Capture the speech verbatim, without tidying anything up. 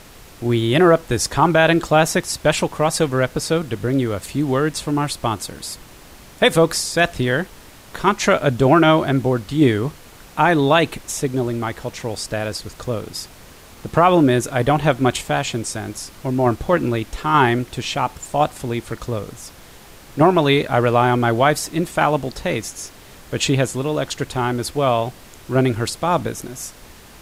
We interrupt this Combat and Classics special crossover episode to bring you a few words from our sponsors. Hey folks, Seth here. Contra Adorno and Bourdieu, I like signaling my cultural status with clothes. The problem is I don't have much fashion sense, or more importantly, time to shop thoughtfully for clothes. Normally, I rely on my wife's infallible tastes, but she has little extra time as well, running her spa business.